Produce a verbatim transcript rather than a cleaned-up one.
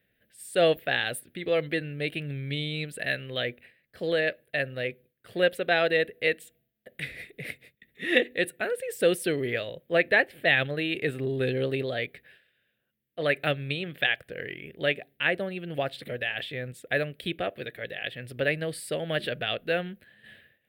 so fast. People have been making memes and like clip and like clips about it. It's it's honestly so surreal. Like that family is literally like like a meme factory. Like I don't even watch the Kardashians. I don't keep up with the Kardashians, but I know so much about them.